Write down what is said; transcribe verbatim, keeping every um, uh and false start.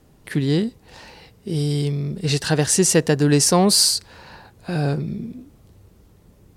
particulier. Et, et j'ai traversé cette adolescence euh,